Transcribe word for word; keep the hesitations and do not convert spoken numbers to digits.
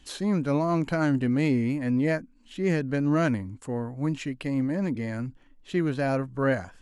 It seemed a long time to me, and yet she had been running, for when she came in again she was out of breath.